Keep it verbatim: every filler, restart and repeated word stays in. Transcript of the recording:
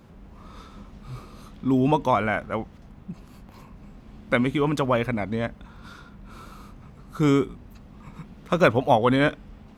รู้มาก่อนแหละแต่แต่ไม่คิดว่ามันจะไวขนาดนี้คือถ้าเกิดผมออกวันนี้